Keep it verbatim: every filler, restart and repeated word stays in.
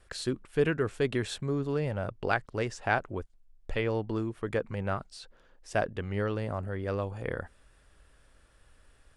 suit fitted her figure smoothly, and a black lace hat with pale blue forget-me-nots sat demurely on her yellow hair.